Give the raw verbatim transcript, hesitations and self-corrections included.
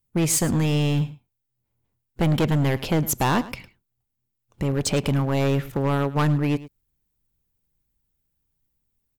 recently been given their kids back. They were taken away for one reason